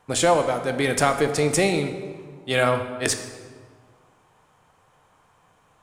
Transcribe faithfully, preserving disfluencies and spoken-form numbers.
Michelle about them being a top fifteen team, you know, it's